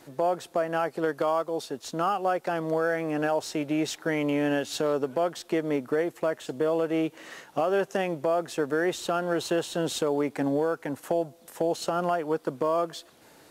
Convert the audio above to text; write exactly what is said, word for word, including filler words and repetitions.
Bugs binocular goggles. It's not like I'm wearing an L C D screen unit, so the bugs give me great flexibility. Other thing, bugs are very sun resistant, so we can work in full, full sunlight with the bugs.